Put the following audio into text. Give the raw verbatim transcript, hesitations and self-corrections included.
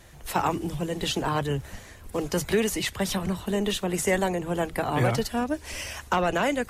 verarmten holländischen Adel. Und das Blöde ist, ich spreche auch noch Holländisch, weil ich sehr lange in Holland gearbeitet ja. habe. Aber nein, da